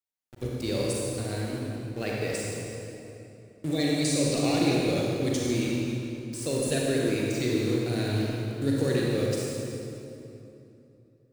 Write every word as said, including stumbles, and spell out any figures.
with deals um, like this. When we sold the audiobook, which we sold separately to um, recorded books,